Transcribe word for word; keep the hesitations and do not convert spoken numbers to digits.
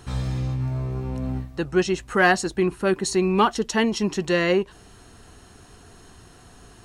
The British press has been focusing much attention today